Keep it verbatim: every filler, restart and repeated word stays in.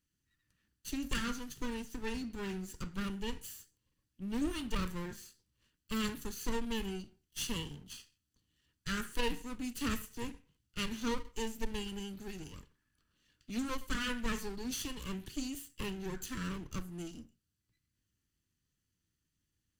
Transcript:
two thousand twenty-three brings abundance, new endeavors, and for so many, change. Our faith will be tested, and hope is the main ingredient. You will find resolution and peace in your time of need.